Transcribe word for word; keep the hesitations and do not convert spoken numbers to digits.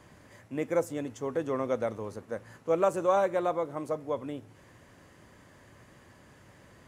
निकरस यानी छोटे जोड़ों का दर्द हो सकता है। तो अल्लाह से दुआ है कि अल्लाह पाक हम सबको अपनी